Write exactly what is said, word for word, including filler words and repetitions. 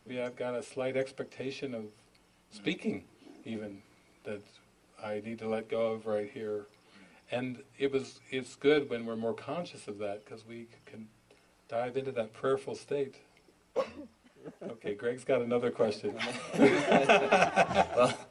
Maybe I've got a slight expectation of speaking, even, that I need to let go of right here. And it was it's good when we're more conscious of that, because we can dive into that prayerful state. Okay, Greg's got another question. Well,